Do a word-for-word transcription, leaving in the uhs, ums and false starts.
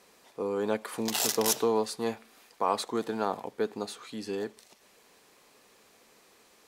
Jinak funkce tohoto vlastně pásku je tedy na, opět na suchý zip.